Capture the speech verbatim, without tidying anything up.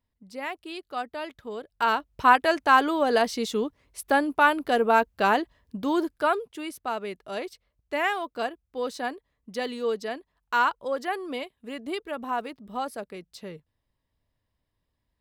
जेँ कि कटल ठोर आ फाटल तालु वला शिशु स्तनपान करबाक काल दूध कम चूसि पबैत अछि तेँ ओकर पोषण, जलयोजन आ ओजन मे वृद्धि प्रभावित भऽ सकैत छै।